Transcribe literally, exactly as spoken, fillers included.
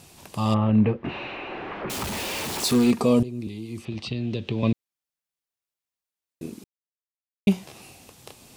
And so accordingly, if we'll change that to one,